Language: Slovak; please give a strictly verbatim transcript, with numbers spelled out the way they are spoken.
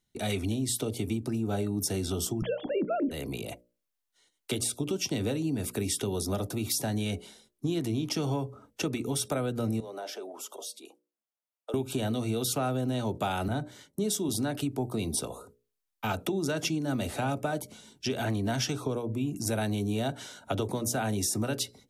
aj v neistote vyplývajúcej zo súčasnej pandémie. Keď skutočne veríme v Kristovo zmrtvých stanie, nie je ničoho, čo by ospravedlnilo naše úzkosti. Ruky a nohy osláveného Pána nesú znaky po klincoch. A tu začíname chápať, že ani naše choroby, zranenia a dokonca ani smrť